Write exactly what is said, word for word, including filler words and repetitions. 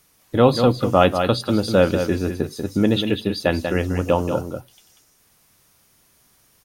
It also provides customer services at its administrative centre in Wodonga.